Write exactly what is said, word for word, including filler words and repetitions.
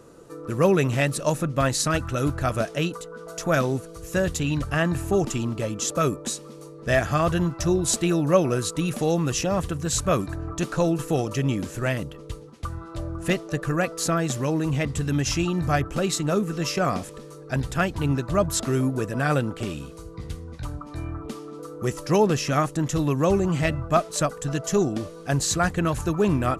The rolling heads offered by Cyclo cover eight, twelve, thirteen and fourteen gauge spokes. Their hardened tool steel rollers deform the shaft of the spoke to cold forge a new thread. Fit the correct size rolling head to the machine by placing over the shaft and tightening the grub screw with an Allen key. Withdraw the shaft until the rolling head butts up to the tool and slacken off the wing nut